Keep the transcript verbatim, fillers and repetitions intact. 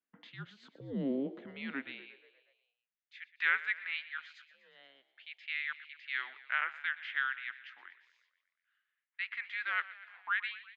to your school community to designate your school P T A or P T O as their charity of choice. They can do that pretty